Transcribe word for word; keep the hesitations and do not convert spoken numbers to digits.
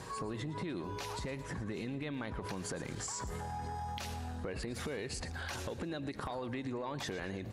Solution two. Check the in-game microphone settings. First things first, open up the Call of Duty launcher and hit